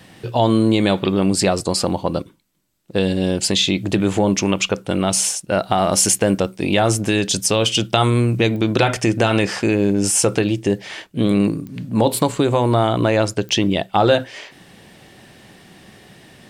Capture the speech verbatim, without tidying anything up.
on nie miał problemu z jazdą samochodem. W sensie, gdyby włączył na przykład ten as, asystenta jazdy czy coś, czy tam jakby brak tych danych z satelity mocno wpływał na, na jazdę, czy nie. Ale